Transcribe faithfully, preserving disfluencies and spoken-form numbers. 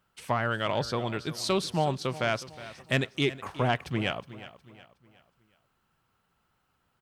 firing on all cylinders. It's so small and so fast, and it cracked me up.